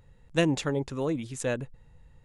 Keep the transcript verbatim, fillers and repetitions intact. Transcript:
Then, turning to the lady, he said,